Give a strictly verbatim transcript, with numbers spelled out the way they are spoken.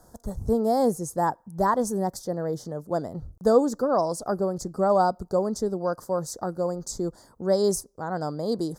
But the thing is, is that that is the next generation of women. Those girls are going to grow up, go into the workforce, are going to raise, I don't know, maybe